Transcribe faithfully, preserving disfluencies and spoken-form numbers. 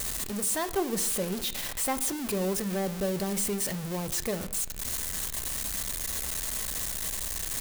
In the center of the stage sat some girls in red bodices and white skirts.